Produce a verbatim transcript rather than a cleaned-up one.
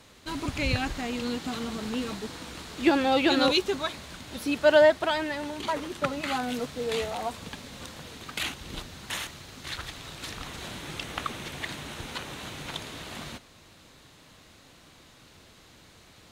No, porque llegaste ahí donde estaban las hormigas, pues. Yo no, yo no. ¿No viste, pues? Sí, pero de pronto en un palito iban en los que yo llevaba.